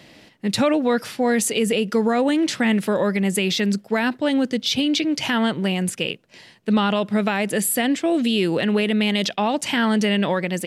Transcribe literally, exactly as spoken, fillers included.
The total workforce is a growing trend for organizations grappling with the changing talent landscape. The model provides a central view and way to manage all talent in an organization.